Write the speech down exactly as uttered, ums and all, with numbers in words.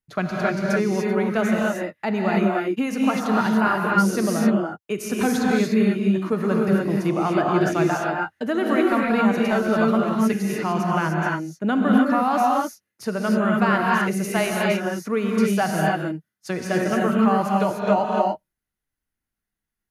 twenty twenty-two or three, does it? Anyway, here's a question that I found that was similar. It's supposed to be of the equivalent difficulty, but I'll let you decide that. A delivery company has a total of one hundred sixty cars and vans. The number of cars to the number of vans is the same as three to seven. So it says the number of cars dot dot dot